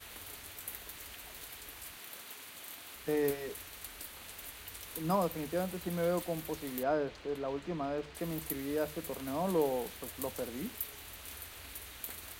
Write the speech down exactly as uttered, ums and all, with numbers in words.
Eh, no, definitivamente sí me veo con posibilidades. La última vez que me inscribí a este torneo lo, pues, lo perdí.